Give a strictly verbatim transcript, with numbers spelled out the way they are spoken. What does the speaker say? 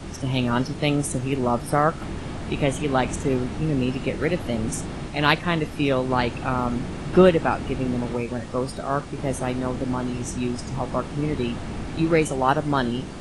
to hang on to things, so he loves Ark because he likes to, you know, me to get rid of things. And I kind of feel like um, good about giving them away when it goes to Ark because I know the money is used to help our community. You raise a lot of money